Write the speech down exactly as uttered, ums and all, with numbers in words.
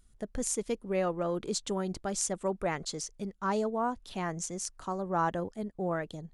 The Pacific Railroad is joined by several branches in Iowa, Kansas, Colorado, and Oregon.